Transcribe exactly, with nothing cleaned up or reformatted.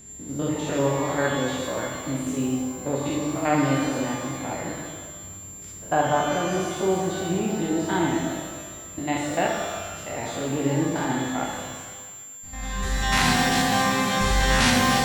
look at your local hardware store and see those people are made for the American fire. About those tools that you need to do the timing. The next step, to actually get in the timing process.